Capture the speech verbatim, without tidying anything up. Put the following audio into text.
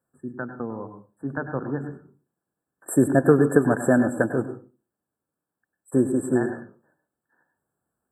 sin tanto, sin tanto riesgo. Sí, tantos bichos marcianos, tantos... Sí, sí, sí.